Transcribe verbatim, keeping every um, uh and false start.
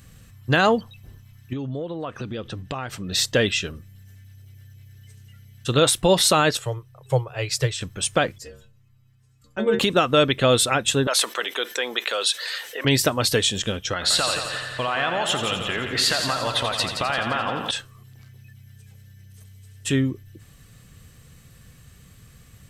Now, you'll more than likely be able to buy from this station. So there's both sides from, from a station perspective. I'm going to keep that there because actually that's a pretty good thing, because it means that my station is going to try and sell it. What I am also going to do is set my automatic buy amount to